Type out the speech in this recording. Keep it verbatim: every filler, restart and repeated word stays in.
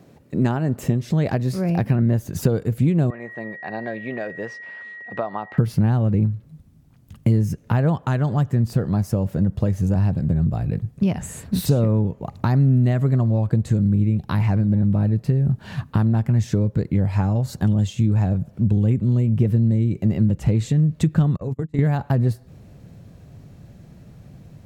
not intentionally. I just, right. I kind of missed it. So if you know anything, and I know you know this about my personality, is I don't, I don't like to insert myself into places I haven't been invited. Yes. So true. I'm never going to walk into a meeting I haven't been invited to. I'm not going to show up at your house unless you have blatantly given me an invitation to come over to your house. I just,